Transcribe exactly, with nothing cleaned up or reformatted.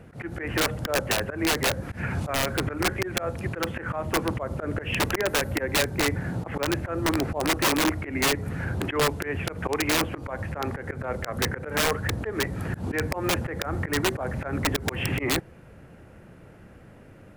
की पेशरफ्त का जायजा लिया गया। ज़लमती आज़ाद की तरफ से खास तौर पर पाकिस्तान का शुक्रिया अदा किया गया कि अफगानिस्तान में मुफाहमती अमल के लिए जो पेशरफ्त हो रही है उसमें पाकिस्तान का किरदार काबिल कदर है और खित्ते में ज़ेर-ए-अमन इस्तेहकाम के लिए भी पाकिस्तान की जो कोशिशें हैं